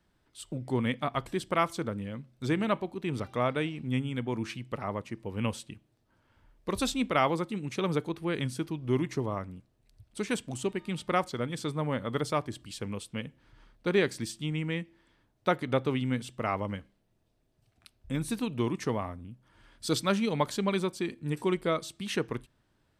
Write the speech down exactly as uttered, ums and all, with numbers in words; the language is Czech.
s úkony a akty správce daně, zejména pokud jim zakládají, mění nebo ruší práva či povinnosti. Procesní právo za tím účelem zakotvuje institut doručování, což je způsob, jakým správce daně seznamuje adresáty s písemnostmi, tedy jak s listinnými, tak datovými zprávami. Institut doručování se snaží o maximalizaci několika spíše proti